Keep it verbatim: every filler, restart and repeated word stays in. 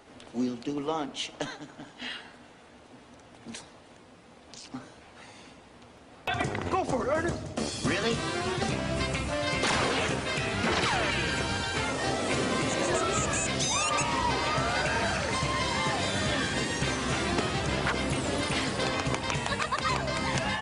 We'll do lunch. Go for it, Ernest. Really?